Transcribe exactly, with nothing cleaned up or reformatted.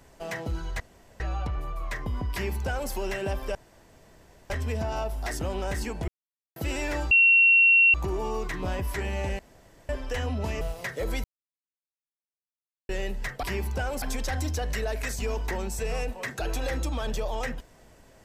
Give thanks for the life that we have. As long as you feel good, my friend. Let them wait. Everything. Give thanks. You chatty chatty like it's your concern. You got to learn to mind your own.